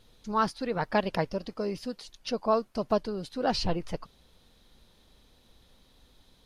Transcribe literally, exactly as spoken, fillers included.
Moazturi bakarrik aitortuko dizut txoko hau topatu duzula saritzeko.